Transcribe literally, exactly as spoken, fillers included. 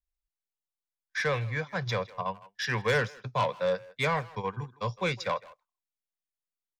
圣约翰教堂是维尔茨堡的第二座路德会教堂。